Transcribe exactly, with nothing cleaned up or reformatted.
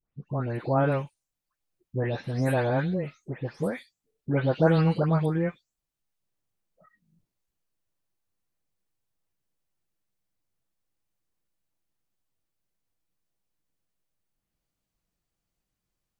Con el cuadro de la señora grande que se fue, lo sacaron, nunca más volvió.